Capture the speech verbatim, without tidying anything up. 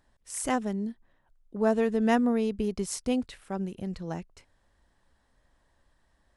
seven. Whether the memory be distinct from the intellect.